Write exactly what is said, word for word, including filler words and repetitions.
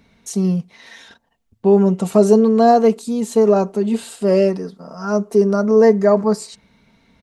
Sim. Pô, mano, tô fazendo nada aqui, sei lá, tô de férias, mano. Ah, não tem nada legal pra assistir.